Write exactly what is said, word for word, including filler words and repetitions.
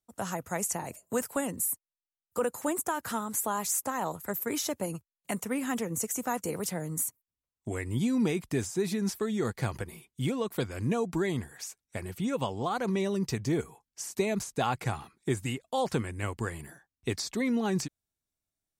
the high price tag with Quince. Go to quince.com slash style for free shipping and three sixty-five day returns. When you make decisions for your company, you look for the no-brainers. And if you have a lot of mailing to do, stamps dot com is the ultimate no-brainer. It streamlines